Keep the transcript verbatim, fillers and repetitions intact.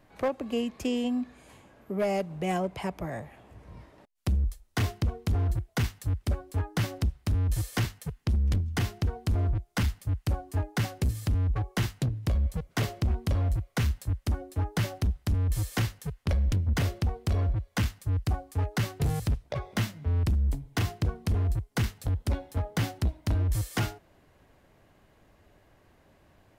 propagating red bell pepper.